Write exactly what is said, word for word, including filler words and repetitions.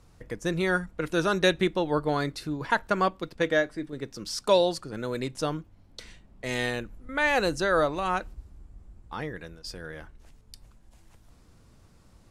that gets in here. But if there's undead people, we're going to hack them up with the pickaxe, see if we get some skulls, because I know we need some. And man, is there a lot iron in this area.